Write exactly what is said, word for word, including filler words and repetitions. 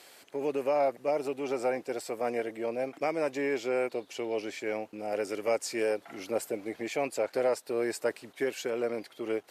powodowała bardzo duże zainteresowanie regionem. Mamy nadzieję, że to przełoży się na rezerwacje już w następnych miesiącach. Teraz to jest taki pierwszy element, który